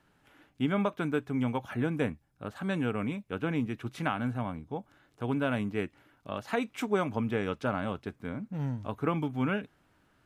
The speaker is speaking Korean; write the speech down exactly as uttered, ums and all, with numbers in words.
이명박 전 대통령과 관련된 사면 여론이 여전히 이제 좋지는 않은 상황이고 더군다나 이제 사익 추구형 범죄였잖아요. 어쨌든 음. 그런 부분을